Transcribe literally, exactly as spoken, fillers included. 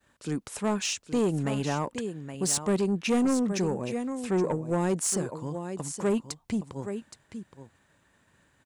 Floop thrush, being made out, was spreading general joy through a wide circle of great people.